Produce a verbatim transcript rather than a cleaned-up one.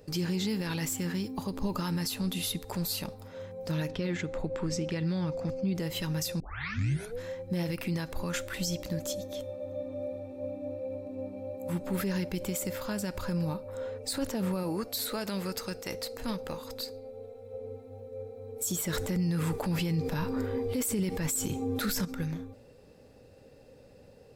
dirigée vers la série Reprogrammation du subconscient, dans laquelle je propose également un contenu d'affirmation, mais avec une approche plus hypnotique. Vous pouvez répéter ces phrases après moi, soit à voix haute, soit dans votre tête, peu importe. Si certaines ne vous conviennent pas, laissez-les passer, tout simplement.